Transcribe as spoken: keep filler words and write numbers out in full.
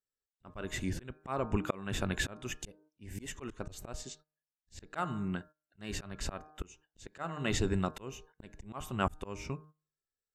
να παρεξηγηθώ. Είναι πάρα πολύ καλό να είσαι ανεξάρτητος και οι δύσκολες καταστάσεις σε κάνουν να είσαι ανεξάρτητος. Σε κάνουν να είσαι δυνατός, να εκτιμάς τον εαυτό σου